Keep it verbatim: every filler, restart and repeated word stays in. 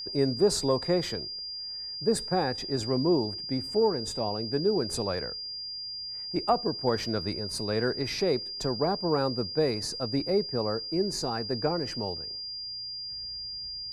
in this location. This patch is removed before installing the new insulator. The upper portion of the insulator is shaped to wrap around the base of the A-pillar inside the garnish molding.